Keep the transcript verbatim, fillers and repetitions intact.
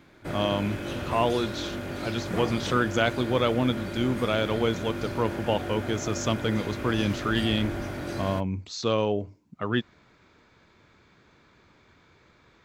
Um, college, I just wasn't sure exactly what I wanted to do, but I had always looked at Pro Football Focus as something that was pretty intriguing. Um, so I reached